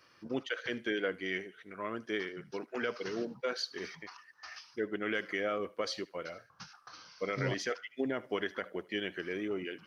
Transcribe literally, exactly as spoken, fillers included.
mucha gente de la que normalmente formula preguntas, eh, creo que no le ha quedado espacio para, para realizar ninguna por estas cuestiones que le digo y el,